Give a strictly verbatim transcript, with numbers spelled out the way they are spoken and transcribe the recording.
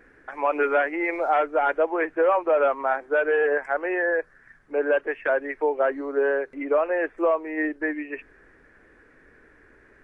الرحمن الرحیم. از ادب و احترام دارم محضر همه ملت شریف و غیور ایران اسلامی، به ویژه